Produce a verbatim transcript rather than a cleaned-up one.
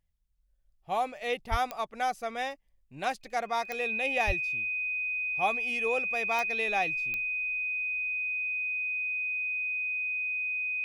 हम एहिठाम अपना समय नष्ट करबाक लेल नहि आयल छी! हम ई रोल पयबाक लेल आयल छी।